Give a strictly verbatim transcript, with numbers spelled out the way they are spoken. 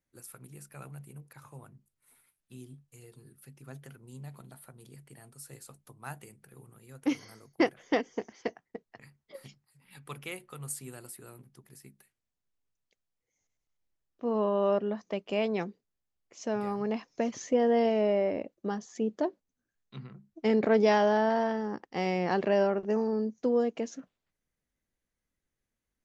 las familias cada una tiene un cajón y el festival termina con las familias tirándose esos tomates entre uno y otro, es una locura. ¿Por qué es conocida la ciudad donde tú creciste? Por los tequeños. Son Ya. una especie de masita Ujú. enrollada eh, alrededor de un tubo de queso.